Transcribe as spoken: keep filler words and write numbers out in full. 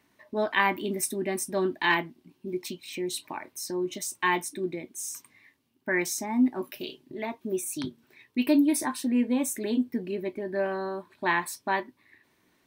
will add in the students, don't add in the teacher's part. So just add students. Person. Okay, let me see. We can use actually this link to give it to the class, but